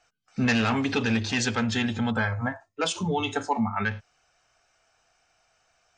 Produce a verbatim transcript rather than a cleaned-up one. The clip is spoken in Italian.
Nell'ambito delle chiese evangeliche moderne, la scomunica formale.